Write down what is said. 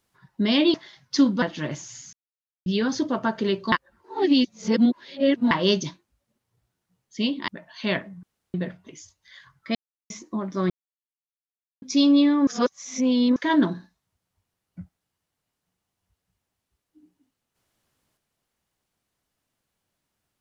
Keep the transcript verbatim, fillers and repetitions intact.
Mary tuvo address. Dio a su papá que le compra. Oh, dice mujer a ella. ¿Sí? Her. Ver, please. Okay. Ordoña. Continue. Cano.